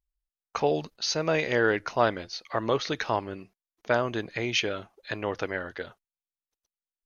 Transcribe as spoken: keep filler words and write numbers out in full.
Cold, semi-arid climates are mostly common, found in Asia and North America.